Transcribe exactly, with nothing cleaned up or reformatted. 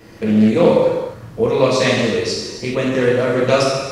In New York or Los Angeles, he went there over a dozen